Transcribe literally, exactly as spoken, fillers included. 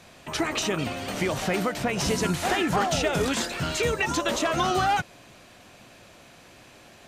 Traction for your favourite faces and favourite shows. Tune into the channel where...